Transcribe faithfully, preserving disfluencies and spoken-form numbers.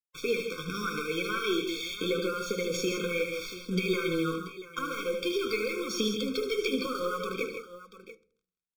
fiestas, ¿no? A Navidad y, y lo que va a ser el cierre del año. A ver, ¿qué es lo que vemos? Y puntualmente en Córdoba, porque